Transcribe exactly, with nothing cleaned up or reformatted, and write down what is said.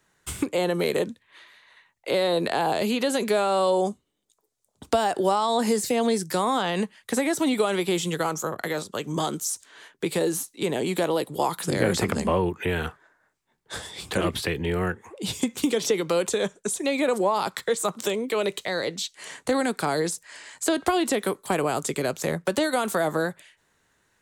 animated. And uh, he doesn't go, but while his family's gone, because I guess when you go on vacation, you're gone for, I guess, like months because, you know, you got to like walk there. You got to take a boat, yeah, to gotta, upstate New York. You, you got to take a boat to, so now you got to walk or something, go in a carriage. There were no cars. So it probably took quite a while to get up there, but they're gone forever.